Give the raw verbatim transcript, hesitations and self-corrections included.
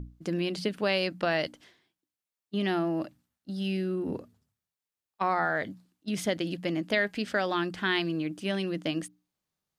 diminutive way, but, you know, you are, you said that you've been in therapy for a long time and you're dealing with things.